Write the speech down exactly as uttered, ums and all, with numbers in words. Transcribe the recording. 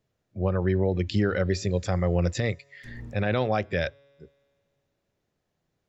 want to reroll the gear every single time I want to tank. And I don't like that.